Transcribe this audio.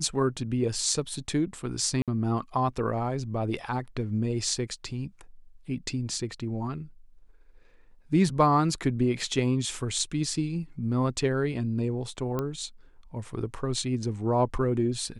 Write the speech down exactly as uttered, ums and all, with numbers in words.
were to be a substitute for the same amount authorized by the Act of May sixteenth, eighteen sixty-one. These bonds could be exchanged for specie, military and naval stores, or for the proceeds of raw produce